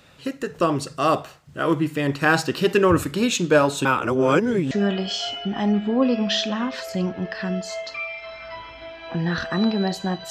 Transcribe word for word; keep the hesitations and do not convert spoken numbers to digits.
hit the thumbs up. That would be fantastic. Hit the notification bell so natürlich in einen wohligen Schlaf sinken kannst und nach angemessener